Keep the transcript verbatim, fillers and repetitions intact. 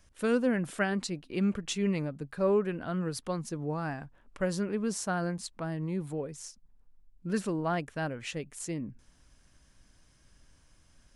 Further and frantic importuning of the cold and unresponsive wire presently was silenced by a new voice, little like that of Sheikh Sin.